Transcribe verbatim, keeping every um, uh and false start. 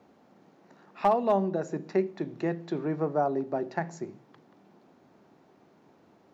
How long does it take to get to River Valley by taxi?